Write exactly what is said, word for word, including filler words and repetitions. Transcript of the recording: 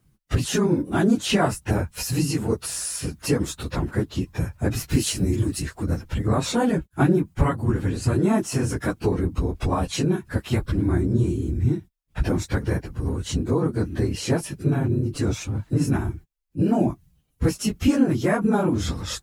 Причем они часто в связи вот с тем, что там какие-то обеспеченные люди их куда-то приглашали, они прогуливали занятия, за которые было плачено, как я понимаю, не ими, потому что тогда это было очень дорого, да и сейчас это, наверное, не дешево, не знаю. Но постепенно я обнаружила,